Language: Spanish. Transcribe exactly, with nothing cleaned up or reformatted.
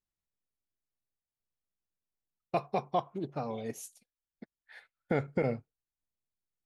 La bestia.